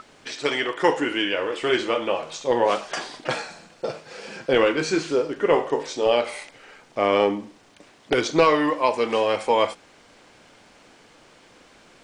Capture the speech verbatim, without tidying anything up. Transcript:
It's turning into a cookery video, it's really about knives. Alright. Anyway, this is the, the good old cook's knife. Um, there's no other knife I